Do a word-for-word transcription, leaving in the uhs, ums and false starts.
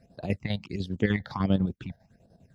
I think is very common with people.